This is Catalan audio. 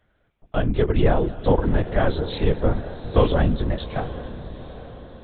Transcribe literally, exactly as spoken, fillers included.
En Gabriel torna a casa seva dos anys més tard.